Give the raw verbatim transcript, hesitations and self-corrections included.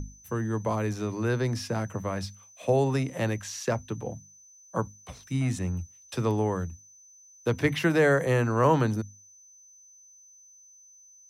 for your bodies as a living sacrifice, holy and acceptable, or pleasing to the Lord. The picture there in Romans,